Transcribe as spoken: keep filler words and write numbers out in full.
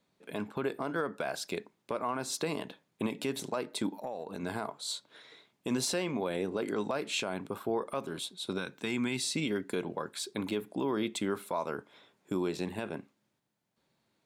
and put it under a basket, but on a stand, and it gives light to all in the house. In the same way, let your light shine before others, so that they may see your good works and give glory to your Father who is in heaven.